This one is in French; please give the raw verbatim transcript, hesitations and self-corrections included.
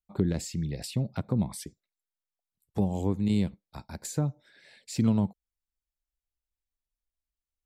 que l'assimilation a commencé. Pour en revenir à Aqsa, si l'on en